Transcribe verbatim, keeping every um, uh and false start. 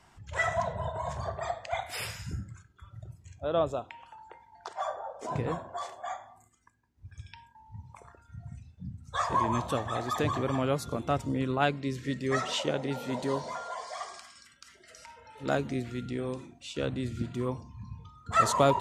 Ayo dong, Sa. Oke. Okay. Jadi nature. I just thank you very much. Just contact me. Like this video. Share this video. Like this video. Share this video. Subscribe.